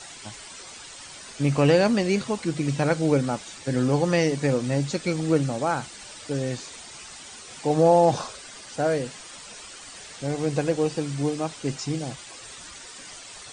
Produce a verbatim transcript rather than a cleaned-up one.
Mi colega me dijo que utilizara Google Maps, pero luego me, pero me ha dicho que Google no va. Entonces, ¿cómo? ¿Sabes? Tengo que preguntarle cuál es el Google Maps de China.